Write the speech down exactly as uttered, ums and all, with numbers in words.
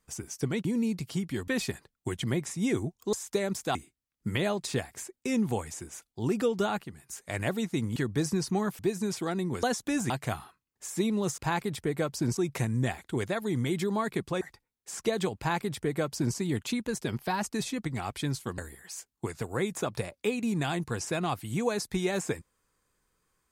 to make you need to keep your efficient, which makes you Stamps dot com. Mail checks, invoices, legal documents, and everything your business more business running with less busy dot com. Seamless package pickups and connect with every major marketplace. Schedule package pickups and see your cheapest and fastest shipping options from carriers with the rates up to eighty-nine percent off U S P S and